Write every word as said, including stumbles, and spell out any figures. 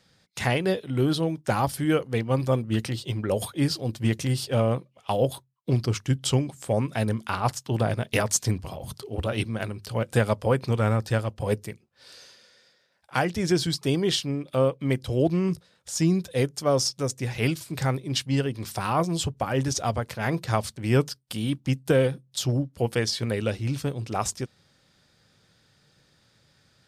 keine Lösung dafür, wenn man dann wirklich im Loch ist und wirklich äh, auch Unterstützung von einem Arzt oder einer Ärztin braucht oder eben einem Therapeuten oder einer Therapeutin. All diese systemischen äh, Methoden sind etwas, das dir helfen kann in schwierigen Phasen. Sobald es aber krankhaft wird, geh bitte zu professioneller Hilfe und lass dir